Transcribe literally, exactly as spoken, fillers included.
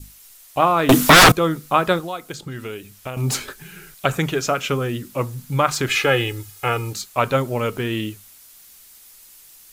I, I don't I don't like this movie, and I think it's actually a massive shame, and I don't want to be